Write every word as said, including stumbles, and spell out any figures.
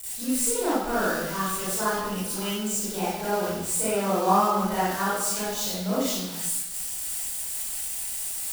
You've seen a bird, after flapping its wings to get going, sail along with that outstretched and motionless.